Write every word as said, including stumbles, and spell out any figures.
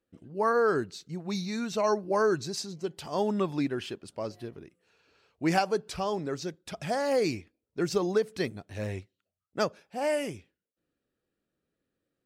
Words. You, we use our words. This is the tone of leadership is positivity. We have a tone. There's a, t- hey, there's a lifting. Hey, no, hey.